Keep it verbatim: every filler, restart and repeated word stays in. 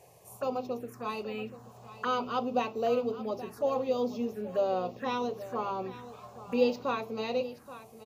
so much for subscribing. Um, I'll be back later with more tutorials using the palettes from B H Cosmetics.